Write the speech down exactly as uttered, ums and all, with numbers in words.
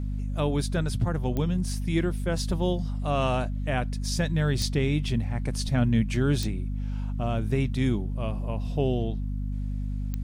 uh, was done as part of a women's theater festival uh, at Centenary Stage in Hackettstown, New Jersey. Uh, they do a, a whole